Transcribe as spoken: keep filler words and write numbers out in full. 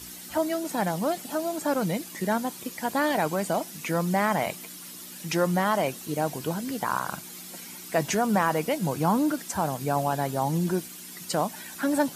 형용사랑은 형용사로는 드라마틱하다라고 해서 dramatic, dramatic이라고도 합니다. 그러니까 dramatic은 뭐 연극처럼 영화나 연극 그쵸? 항상